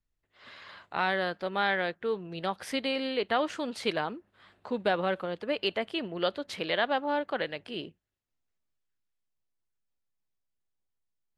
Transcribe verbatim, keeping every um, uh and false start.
আর আহ, তোমার একটু মিনক্সিডিল এটাও শুনছিলাম খুব ব্যবহার করে, তবে এটা কি মূলত ছেলেরা ব্যবহার করে নাকি?